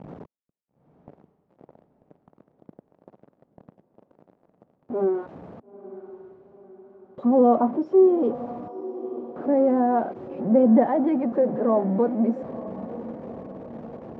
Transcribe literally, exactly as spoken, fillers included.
Kalau aku sih kayak beda aja gitu robot bis